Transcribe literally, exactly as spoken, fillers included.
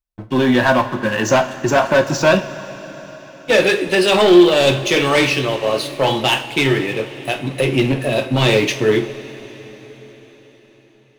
blew your head off a bit. Is that is that fair to say? Yeah, there's a whole uh, generation of us from that period at, in uh, my age group